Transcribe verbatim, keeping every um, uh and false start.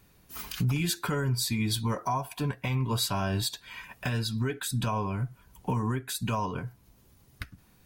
These currencies were often anglicised as "Rix Dollar" or "Rix Dollar".